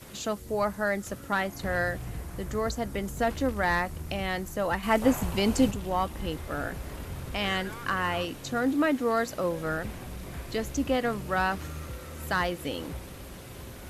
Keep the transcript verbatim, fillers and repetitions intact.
special for her and surprised her. The drawers had been such a wreck, and so I had this vintage wallpaper, and I turned my drawers over just to get a rough sizing.